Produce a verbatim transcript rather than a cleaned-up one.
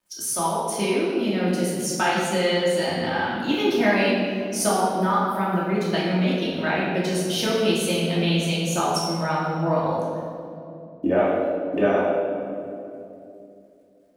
salt too, you know, just the spices and, um, even carrying salt not from the region that you're making, right? But just showcasing amazing salts from around the world.